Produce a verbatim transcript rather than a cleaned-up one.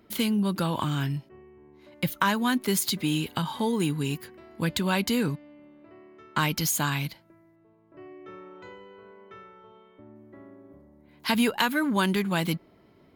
Thing will go on. If I want this to be a holy week, what do I do? I decide. Have you ever wondered why the